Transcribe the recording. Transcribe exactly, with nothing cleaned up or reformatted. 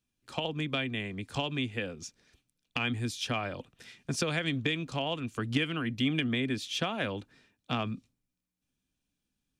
called me by name. He called me his. I'm his child. And so having been called and forgiven, redeemed, and made his child, um,